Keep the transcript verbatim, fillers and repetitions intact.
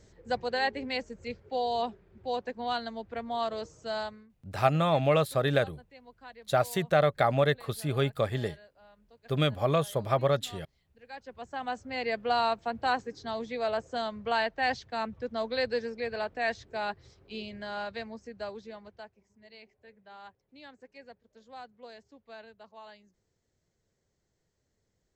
za po devetih mesecih po po tekmovalnemu premoru s धान अमल सरिलारु चासी तार कामरे खुशी होई कहिले तुमे भल स्वभावर छिय drugače pa sama smer je bila fantastična, uživala sem, bila je težka, tudi na ogledu je že izgledala težka in uh, vemo vsi, da uživam v takih smereh, tako da nimam se kje za pritoževati, bilo je super, da hvala in